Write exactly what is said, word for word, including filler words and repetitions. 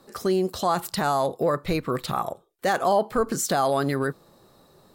clean cloth towel or paper towel. That all-purpose towel on your